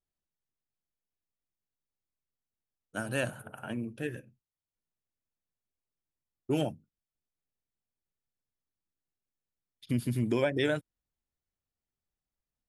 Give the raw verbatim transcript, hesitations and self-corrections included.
À thế à, anh thế đúng không? Đối với anh đấy vẫn